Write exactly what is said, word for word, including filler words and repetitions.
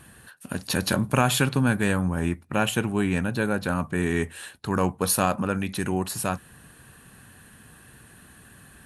अच्छा अच्छा, पराशर तो मैं गया हूँ भाई। पराशर वही है ना जगह जहाँ पे थोड़ा ऊपर साथ, मतलब नीचे रोड से सात